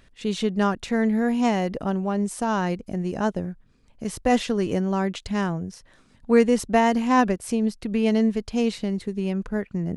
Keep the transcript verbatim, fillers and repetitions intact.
She should not turn her head on one side and the other, especially in large towns, where this bad habit seems to be an invitation to the impertinent.